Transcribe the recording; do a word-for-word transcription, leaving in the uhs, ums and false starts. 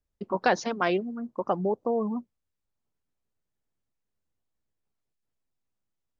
Có cả xe máy đúng không anh? Có cả mô tô đúng không?